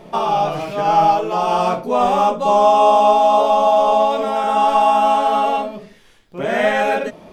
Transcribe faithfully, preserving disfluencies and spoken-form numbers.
lascia l'acqua buona.